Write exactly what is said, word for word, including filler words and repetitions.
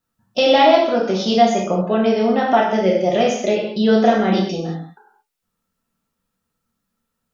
El área protegida se compone de una parte de terrestre y otra marítima.